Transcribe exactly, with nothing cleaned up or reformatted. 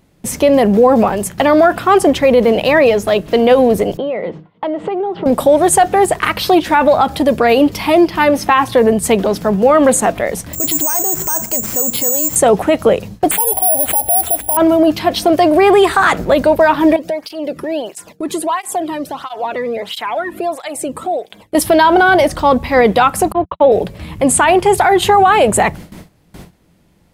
skin than warm ones and are more concentrated in areas like the nose and ears. And the signals from cold receptors actually travel up to the brain ten times faster than signals from warm receptors, which is why those spots get so chilly so quickly. But some cold receptors respond when we touch something really hot, like over one hundred thirteen degrees, which is why sometimes the hot water in your shower feels icy cold. This phenomenon is called paradoxical cold, and scientists aren't sure why exactly.